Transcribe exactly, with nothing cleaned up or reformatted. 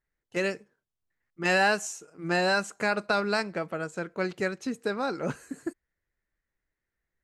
¿Quieres? ¿Me das, me das carta blanca para hacer cualquier chiste malo?